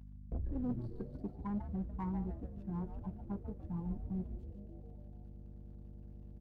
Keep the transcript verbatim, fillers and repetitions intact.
Phillips subsequently founded the Church of Capuchin in Dijon.